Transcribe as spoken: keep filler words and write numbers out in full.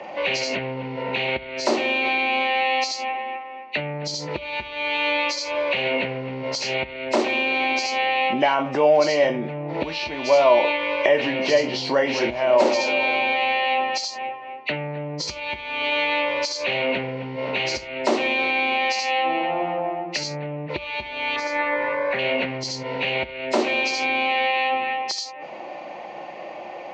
Now I'm going in, wish me well, every day just raising hell.